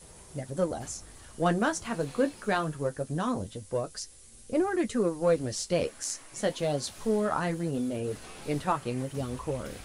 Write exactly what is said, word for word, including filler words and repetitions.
Nevertheless, one must have a good groundwork of knowledge of books in order to avoid mistakes, such as poor Irene made in talking with young Corey.